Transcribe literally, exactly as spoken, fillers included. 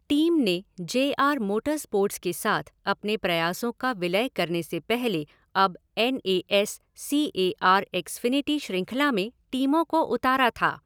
Team ने जे are motorsports के साथ अपने प्रयासों का विलय करने से पहले अब N A S C A R Xfinity श्रृंखला में टीमों को उतारा था।